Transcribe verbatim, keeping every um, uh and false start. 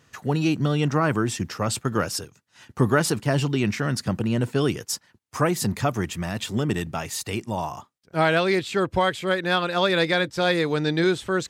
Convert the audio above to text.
twenty-eight million drivers who trust Progressive. Progressive Casualty Insurance Company and Affiliates. Price and coverage match limited by state law. All right, Elliott Shore Parks right now. And, Elliott, I got to tell you, when the news first